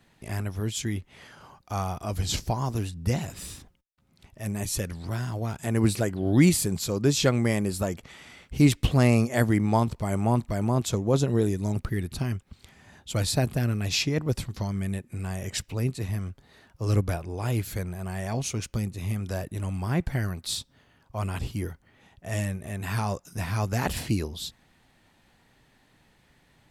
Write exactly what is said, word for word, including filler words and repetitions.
anniversary uh, of his father's death. And I said, wow, wow. And it was like recent. So this young man is like, he's playing every month by month by month. So it wasn't really a long period of time. So I sat down and I shared with him for a minute, and I explained to him a little about life. And, and I also explained to him that, you know, my parents are not here, and, and how how that feels.